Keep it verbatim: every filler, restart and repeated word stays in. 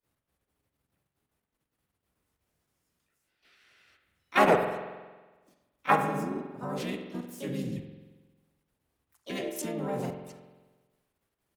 Alors, avez-vous rangé toutes ces billes et ces noisettes?